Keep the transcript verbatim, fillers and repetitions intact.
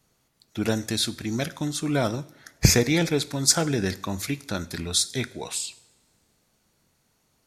Durante su primer consulado, sería el responsable del conflicto ante los ecuos.